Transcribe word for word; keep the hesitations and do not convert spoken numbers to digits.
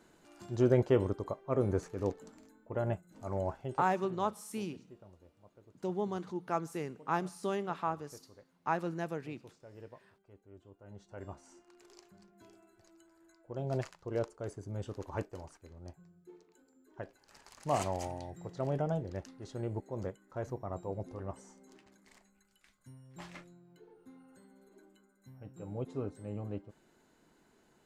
充電ケーブルとかあるんですけど、これはね、あの返却 I will not see the woman who comes in. I'm sowing a harvest. I will never reap. してあげれば OK という状態にしてあります。これがね、取扱説明書とか入ってますけどね。はい。まああのこちらもいらないんでね、一緒にぶっ込んで返そうかなと思っております。はい、じゃあもう一度ですね、読んでいきます。